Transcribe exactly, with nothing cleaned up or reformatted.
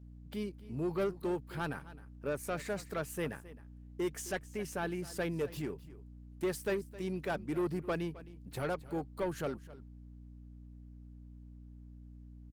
कि मुगल तोपखाना र सशस्त्र सेना एक शक्तिशाली सैन्य थियो, त्यस्तै तिनका विरोधी पनि झडपको कौशल